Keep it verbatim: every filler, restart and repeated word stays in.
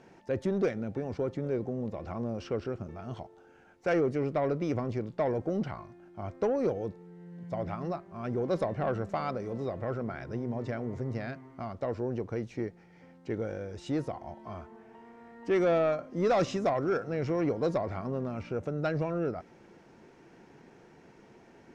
在军队呢，不用说，军队的公共澡堂呢设施很完好。再有就是到了地方去了，到了工厂啊，都有澡堂子啊，有的澡票是发的，有的澡票是买的，一毛钱五分钱啊，到时候就可以去这个洗澡啊。这个一到洗澡日，那时候有的澡堂子呢是分单双日的。